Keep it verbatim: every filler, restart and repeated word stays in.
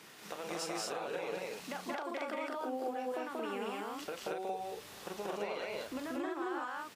Takang kisah ada ya? Nggak tahu dari kawan-kawanku, Reva namanya. Revo, Revo mana ya? Bener-bener lah.